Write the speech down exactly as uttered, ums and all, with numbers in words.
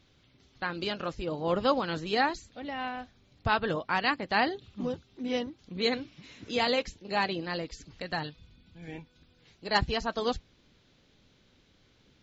También Rocío Gordo, buenos días. Hola. Pablo Ara, ¿qué tal? Muy bien. Bien. Y Alex Garín. Alex, ¿qué tal? Muy bien. Gracias a todos